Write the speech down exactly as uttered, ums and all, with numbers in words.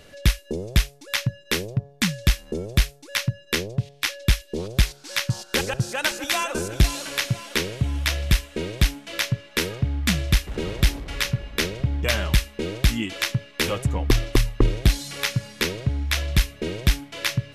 down d h dot com